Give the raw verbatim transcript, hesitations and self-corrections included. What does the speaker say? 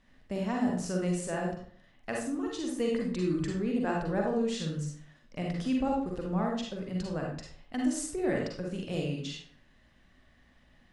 They had, so they said, as much as they could do to read about the revolutions and keep up with the march of intellect and the spirit of the age.